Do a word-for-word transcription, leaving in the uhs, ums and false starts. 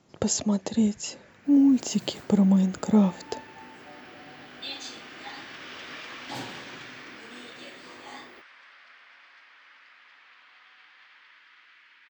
посмотреть мультики про майнкрафт